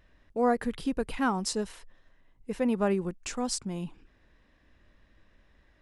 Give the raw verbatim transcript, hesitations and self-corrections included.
Or I could keep accounts if... if anybody would trust me.